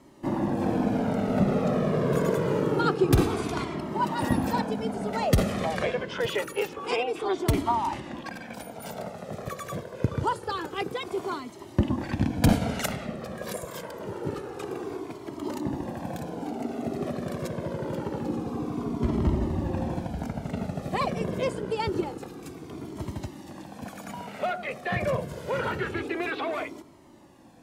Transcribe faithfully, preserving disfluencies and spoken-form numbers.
Marking hostile. one hundred thirty meters away. Our rate of attrition is dangerously high. Hostile identified. Hey, it isn't the end yet. Okay, Tango, one hundred fifty meters away.